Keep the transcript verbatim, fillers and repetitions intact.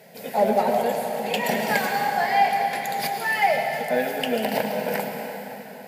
All the boxes.